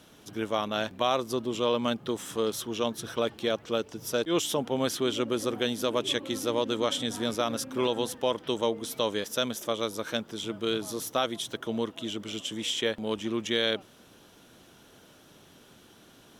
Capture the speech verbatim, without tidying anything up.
zgrywane. Bardzo dużo elementów służących lekkiej atletyce. Już są pomysły, żeby zorganizować jakieś zawody właśnie związane z królową sportu w Augustowie. Chcemy stwarzać zachęty, żeby zostawić te komórki, żeby rzeczywiście młodzi ludzie